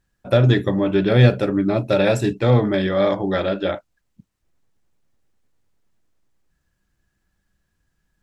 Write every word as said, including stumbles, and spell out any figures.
tarde y como yo ya había terminado tareas y todo, me iba a jugar allá.